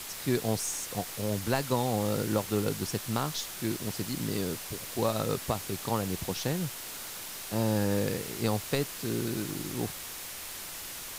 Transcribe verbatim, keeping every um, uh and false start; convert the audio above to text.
que en, en, en blaguant euh, lors de, de cette marche, qu'on s'est dit mais euh, pourquoi euh, pas Fécamp l'année prochaine euh, et en fait euh, au